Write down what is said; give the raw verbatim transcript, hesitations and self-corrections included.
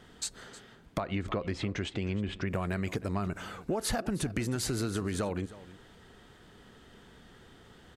but you've got this interesting industry dynamic at the moment. What's happened to businesses as a result?